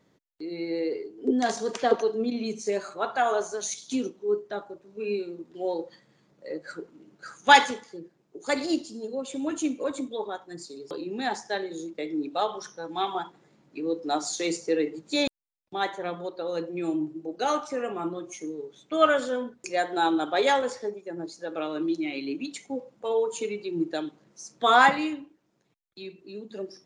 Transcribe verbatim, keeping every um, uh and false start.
нас вот так вот милиция хватала за шкирку, вот так вот, вы, мол, хватит, уходите. В общем, очень, очень плохо относились. И мы остались жить одни. Бабушка, мама, и вот нас шестеро детей. Мать работала днем бухгалтером, а ночью сторожем. Если одна она боялась ходить, она всегда брала меня или Витьку по очереди. Мы там спали и, и утром